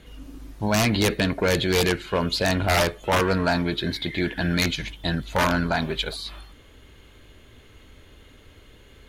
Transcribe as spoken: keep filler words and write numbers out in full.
Wang Yeping graduated from Shanghai Foreign Language Institute and majored in foreign languages.